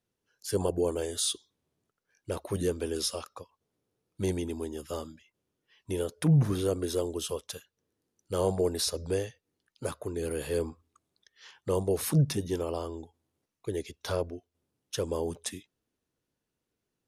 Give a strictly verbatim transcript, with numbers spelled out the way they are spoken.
Sema, Bwana Yesu, nakuja mbele zako. Mimi ni mwenye dhambi. Ninatubu dhambi zangu zote. Naomba unisamehe na kunirehemu. Naomba ufute jina langu kwenye kitabu cha mauti.